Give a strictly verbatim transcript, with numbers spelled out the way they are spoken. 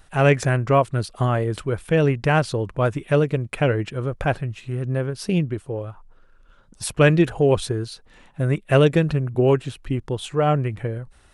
Alexandrovna's eyes were fairly dazzled by the elegant carriage of a pattern she had never seen before. The splendid horses and the elegant and gorgeous people surrounding her